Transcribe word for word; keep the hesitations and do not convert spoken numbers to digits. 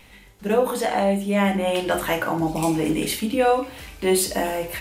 Drogen ze uit? Ja, nee. En dat ga ik allemaal behandelen in deze video. Dus uh, ik